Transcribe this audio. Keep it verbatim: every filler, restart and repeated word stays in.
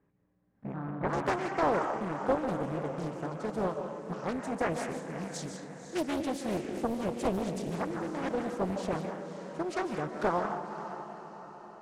然后当他到五公里的那个地方，叫做马恩住在所遗址，那边就是枫叶正密集，他们那边都是枫香，枫香比较高。